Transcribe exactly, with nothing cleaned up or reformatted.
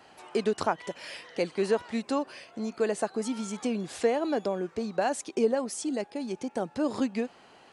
et de tracts. Quelques heures plus tôt, Nicolas Sarkozy visitait une ferme dans le Pays Basque et là aussi l'accueil était un peu rugueux.